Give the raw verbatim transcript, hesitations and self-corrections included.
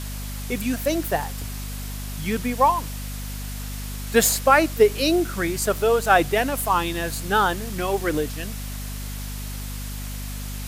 If you think that, you'd be wrong. Despite the increase of those identifying as none, no religion,